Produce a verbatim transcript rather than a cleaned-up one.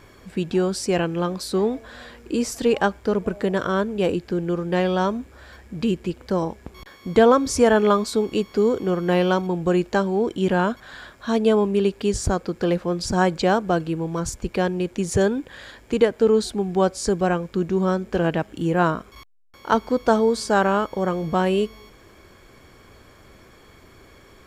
Video siaran langsung istri aktor berkenaan yaitu Nur Nailam di TikTok. Dalam siaran langsung itu, Nur Nailam memberitahu Ira hanya memiliki satu telepon saja bagi memastikan netizen tidak terus membuat sebarang tuduhan terhadap Ira. Aku tahu Sarah orang baik,